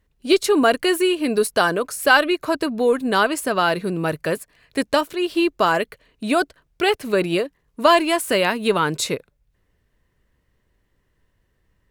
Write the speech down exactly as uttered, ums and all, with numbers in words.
یہِ چھُ مرکزی ہندوستانُک ساروِی کھۄتہٕ بوٚڑ ناوِ سوارِ ہُنٛد مرکز تہٕ تفریحی پارک یوٚت پرٛٮ۪تھ ؤرۍ یہِ واریاہ سیاح یِوان چھِ۔